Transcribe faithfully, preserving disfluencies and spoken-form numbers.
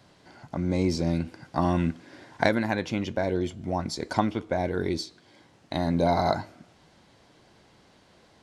amazing. Um, I haven't had to change the batteries once. It comes with batteries, and uh,